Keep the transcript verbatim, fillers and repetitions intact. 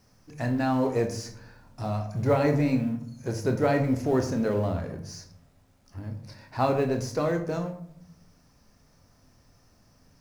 And now it's uh, driving, it's the driving force in their lives. Right? How did it start though?